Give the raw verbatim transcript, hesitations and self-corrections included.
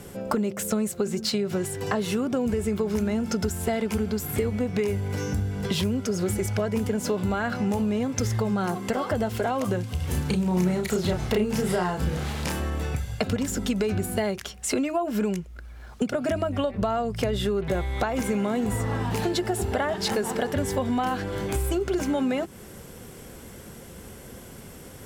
Conexões positivas ajudam o desenvolvimento do cérebro do seu bebê. Juntos, vocês podem transformar momentos como a troca da fralda em momentos de aprendizado. É por isso que BabySec se uniu ao Vroom, um programa global que ajuda pais e mães com dicas práticas para transformar simples momentos